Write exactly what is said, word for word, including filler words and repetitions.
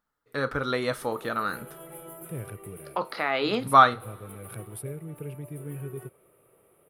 Eh, per l'A F O, chiaramente. Ok. Vai.